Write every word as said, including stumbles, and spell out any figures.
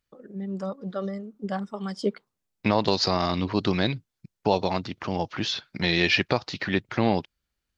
le même do- domaine d'informatique. Non, dans un nouveau domaine pour avoir un diplôme en plus. Mais j'ai pas articulé de plan